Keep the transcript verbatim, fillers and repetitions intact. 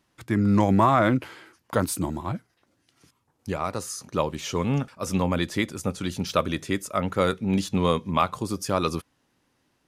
dem Normalen ganz normal? Ja, das glaube ich schon. Also Normalität ist natürlich ein Stabilitätsanker, nicht nur makrosozial, also